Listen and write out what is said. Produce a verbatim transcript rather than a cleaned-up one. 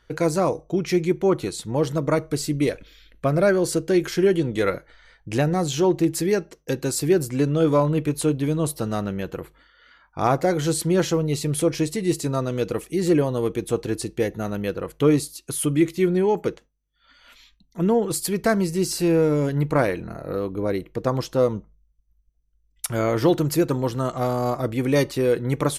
Доказал, куча гипотез, можно брать по себе. Понравился тейк Шрёдингера. Для нас желтый цвет – это свет с длиной волны пятьсот девяносто нанометров, а также смешивание семьсот шестьдесят нанометров и зеленого пятьсот тридцать пять нанометров. То есть субъективный опыт. Ну, с цветами здесь неправильно говорить, потому что желтым цветом можно объявлять не про